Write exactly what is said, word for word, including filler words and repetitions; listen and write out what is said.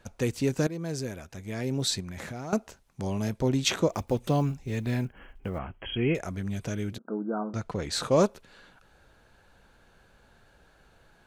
A teď je tady mezera, tak já ji musím nechat, volné políčko a potom jeden, dva, tři, aby mě tady to udělal takový schod.